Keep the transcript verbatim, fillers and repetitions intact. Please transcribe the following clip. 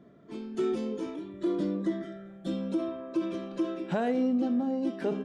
Hay na may